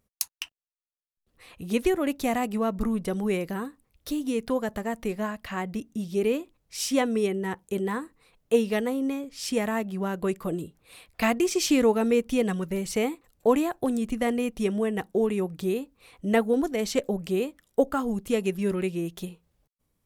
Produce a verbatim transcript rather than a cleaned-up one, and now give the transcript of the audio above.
Gĩthiũrũrĩ kĩa rangi wa buruu njamu wega kĩigĩtwo gatagatĩ ga kandi igĩrĩ cia mĩena ĩna ĩiganaine cia rangi wa ngoikoni. Kandi ici ciĩrũgamĩtie na mũthece ũrĩa ũnyitithanĩtie mwena ũrĩa ũngĩ, naguo mũthece ũngĩ ũkahutia gĩthiũrũrĩ gĩkĩ.